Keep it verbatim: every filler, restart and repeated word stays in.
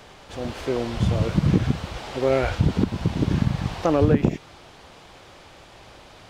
It's on film, so I've uh, done a leash